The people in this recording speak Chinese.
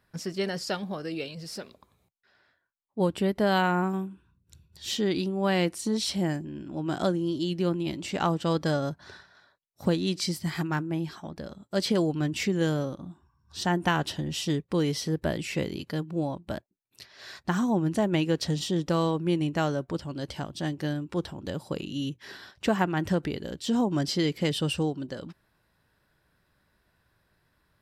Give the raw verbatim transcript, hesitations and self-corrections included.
时间的生活的原因是什么？我觉得啊，是因为之前我们二零一六年去澳洲的回忆其实还蛮美好的，而且我们去了三大城市，布里斯本、雪梨跟墨尔本，然后我们在每一个城市都面临到了不同的挑战跟不同的回忆，就还蛮特别的。之后我们其实可以说说我们的